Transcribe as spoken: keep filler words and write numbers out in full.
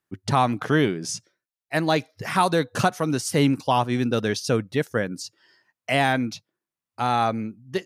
Tom Cruise, and like how they're cut from the same cloth, even though they're so different. And um, th-